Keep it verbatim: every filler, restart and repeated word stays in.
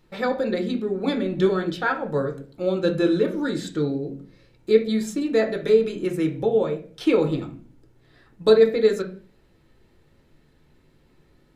helping the Hebrew women during childbirth on the delivery stool, if you see that the baby is a boy, kill him. But if it is a